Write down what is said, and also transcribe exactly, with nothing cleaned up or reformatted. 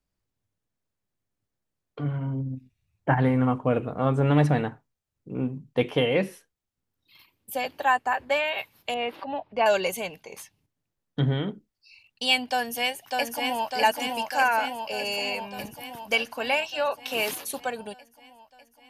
Mm, dale, no me acuerdo. O sea, no me suena. Mm, ¿De qué es? Se trata de, eh, como de adolescentes. Ujú. Y entonces es como la típica eh, del colegio que es súper gruñona.